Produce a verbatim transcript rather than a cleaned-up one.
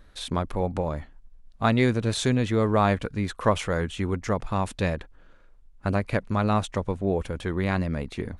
My poor boy, I knew that as soon as you arrived at these crossroads you would drop half dead, and I kept my last drop of water to reanimate you.